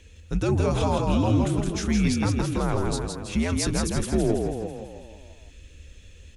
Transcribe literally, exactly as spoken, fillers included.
And though her heart longed for the trees and the flowers, she answered as before,